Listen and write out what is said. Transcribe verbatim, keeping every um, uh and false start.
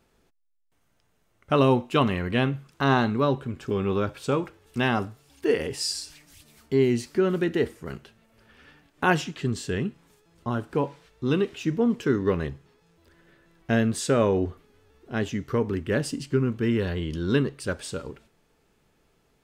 Hello, John here again, and welcome to another episode. Now, this is going to be different. As you can see, I've got Linux Ubuntu running. And so, as you probably guess, it's going to be a Linux episode.